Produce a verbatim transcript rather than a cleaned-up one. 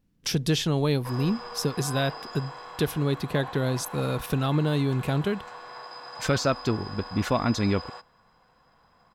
traditional way of lean. So is that a different way to characterize the phenomena you encountered? First up to, before answering your